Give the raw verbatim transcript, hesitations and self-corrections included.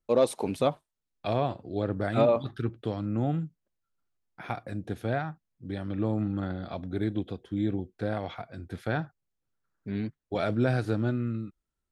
اوراسكوم صح؟ اه، و40 اه. قطر بتوع النوم حق انتفاع، بيعمل لهم ابجريد وتطوير وبتاع وحق انتفاع. امم. وقبلها زمان